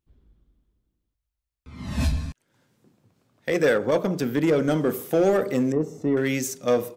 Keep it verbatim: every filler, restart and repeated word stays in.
Hey there, welcome to video number four in this series of